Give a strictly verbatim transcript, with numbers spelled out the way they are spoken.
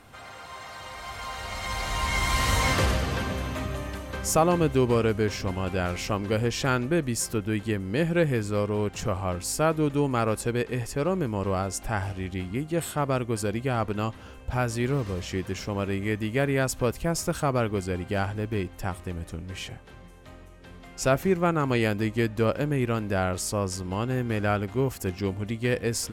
سلام دوباره به شما در شامگاه شنبه بیست و دوم مهر هزار و چهارصد و دو. مراتب احترام ما رو از تحریریه خبرگزاری ابنا پذیرا باشید. شماره دیگری از پادکست خبرگزاری اهل بیت تقدیمتون میشه. سفیر و نماینده دائم ایران در سازمان ملل گفت جمهوری اسلامی